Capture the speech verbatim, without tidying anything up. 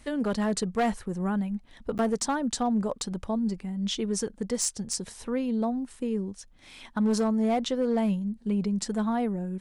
soon got out of breath with running, but by the time Tom got to the pond again, she was at the distance of three long fields, and was on the edge of the lane leading to the high road.